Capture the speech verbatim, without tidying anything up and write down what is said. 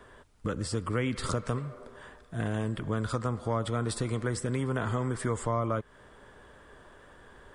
But this is a great khatam, and when Khatam Khwajagan is taking place, then even at home if you're far, like